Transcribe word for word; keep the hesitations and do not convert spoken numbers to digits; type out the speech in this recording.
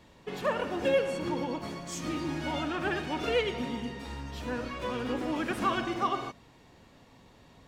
Cerca